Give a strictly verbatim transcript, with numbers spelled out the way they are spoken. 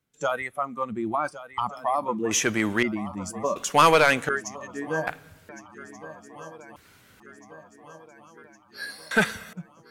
study, if I'm going to be wise, I probably should be reading these books. Why would I encourage you to do that?